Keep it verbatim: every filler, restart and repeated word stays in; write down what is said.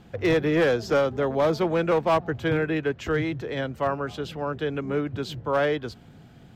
It is. Uh, there was a window of opportunity to treat, and farmers just weren't in the mood to spray. To